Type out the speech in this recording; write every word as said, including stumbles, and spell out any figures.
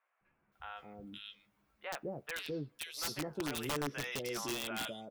Um, um yeah, yeah, there's, there's, there's nothing, there's nothing really to say beyond that. that.